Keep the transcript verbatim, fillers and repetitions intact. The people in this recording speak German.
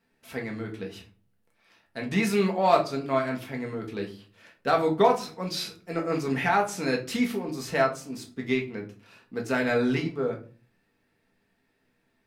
Neuanfänge möglich. An diesem Ort sind Neuanfänge möglich. Da, wo Gott uns in unserem Herzen, in der Tiefe unseres Herzens begegnet, mit seiner Liebe